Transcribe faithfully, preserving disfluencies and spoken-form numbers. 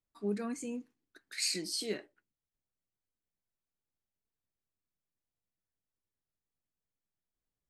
湖中心驶去。